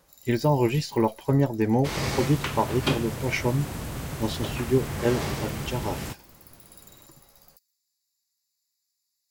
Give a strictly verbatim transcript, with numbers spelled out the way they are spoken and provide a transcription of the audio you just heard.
Ils enregistrent leur première démo, produite par Ricardo Pachón dans son studio El Aljarafe.